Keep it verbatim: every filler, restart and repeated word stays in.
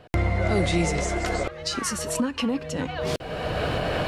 Oh, Jesus. Jesus, it's not connecting.